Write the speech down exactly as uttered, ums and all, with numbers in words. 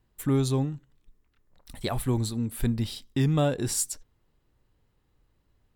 Auflösung. Die Auflösung, finde ich, immer ist